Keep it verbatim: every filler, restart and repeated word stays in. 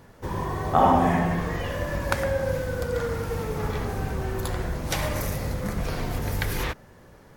아멘.